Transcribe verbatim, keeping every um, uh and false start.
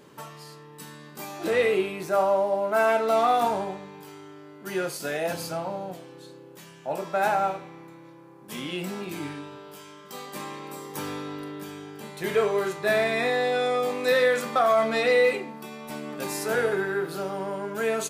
plays all night long, real sad songs all about me and you. Two doors down there's a barmaid that serves them real